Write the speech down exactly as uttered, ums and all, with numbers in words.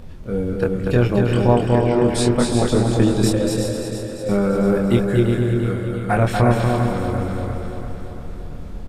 Euh, T'as plus cage dans trois mois, je sais pas comment ça va payer de euh, et que euh, à la fin.